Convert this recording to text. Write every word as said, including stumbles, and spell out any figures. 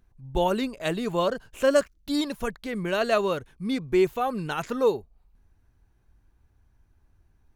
Bowling ॲलीवर सलग तीन फटके मिळाल्यावर मी बेफाम नाचलो.